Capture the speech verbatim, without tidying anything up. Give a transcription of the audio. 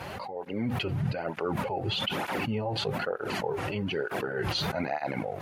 According to the Denver Post, he also cared for injured birds and animals.